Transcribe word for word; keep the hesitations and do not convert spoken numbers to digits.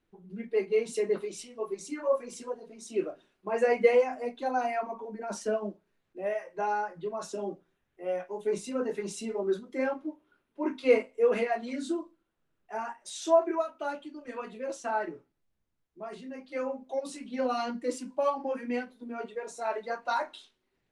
me peguei se é defensiva, ofensiva, ofensiva, defensiva. Mas a ideia é que ela é uma combinação, né, da, de uma ação é, ofensiva, defensiva ao mesmo tempo, porque eu realizo ah, sobre o ataque do meu adversário. Imagina que eu consegui lá antecipar o movimento do meu adversário de ataque,